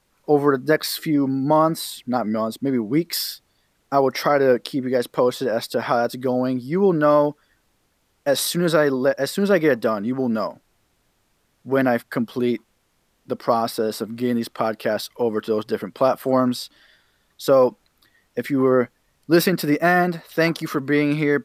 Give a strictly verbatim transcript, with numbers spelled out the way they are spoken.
over the next few months, not months, maybe weeks, I will try to keep you guys posted as to how that's going. You will know as soon as I let, as soon as I get it done. You will know when I complete the process of getting these podcasts over to those different platforms. So if you were listening to the end, thank you for being here.